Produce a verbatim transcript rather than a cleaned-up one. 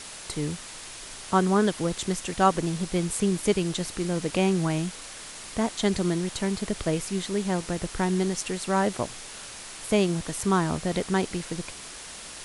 two, on one of which Mister Daubeny had been seen sitting just below the gangway, that gentleman returned to the place usually held by the Prime Minister's rival, saying with a smile that it might be for the